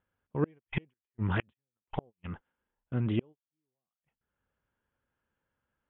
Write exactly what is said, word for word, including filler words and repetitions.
I'll read a page or two, my dear Napoleon, and you'll see why.